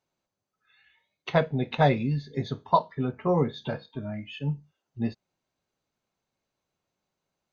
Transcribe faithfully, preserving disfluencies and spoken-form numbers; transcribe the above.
Kebnekaise is a popular tourist destination and is